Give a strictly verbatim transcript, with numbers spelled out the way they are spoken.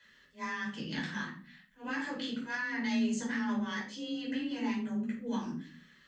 ยากอย่างเงี้ยค่ะเพราะว่าเขาคิดว่าในสภาวะที่ไม่มีแรงโน้มถ่วง